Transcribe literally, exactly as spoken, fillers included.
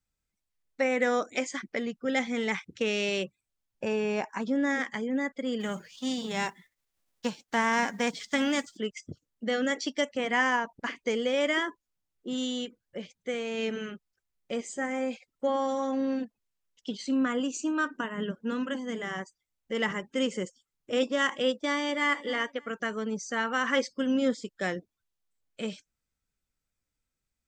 pero esas películas en las que eh, hay una, hay una trilogía que está, de hecho está en Netflix, de una chica que era pastelera y este, mm, esa es con, es que yo soy malísima para los nombres de las, de las actrices. Ella, ella era la que protagonizaba High School Musical. Es-